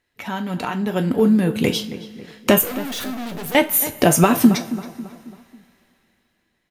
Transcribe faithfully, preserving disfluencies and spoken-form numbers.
Khan und anderen unmöglich. Das Gesetz, das Waffen